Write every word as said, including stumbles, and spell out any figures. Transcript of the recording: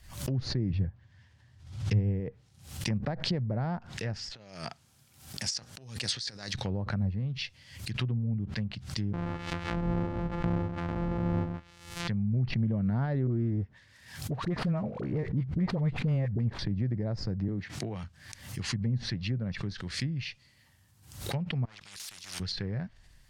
Ou seja, é, tentar quebrar essa, essa porra que a sociedade coloca na gente, que todo mundo tem que ter ser multimilionário e... Porque senão, e, e principalmente quem é bem sucedido, e graças a Deus, porra, eu fui bem sucedido nas coisas que eu fiz. Quanto mais bem sucedido você é,